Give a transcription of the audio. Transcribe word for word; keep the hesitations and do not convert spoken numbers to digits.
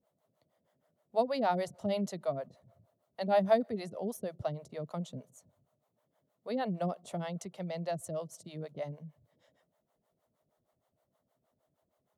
What we are is plain to God, and I hope it is also plain to your conscience. We are not trying to commend ourselves to you again.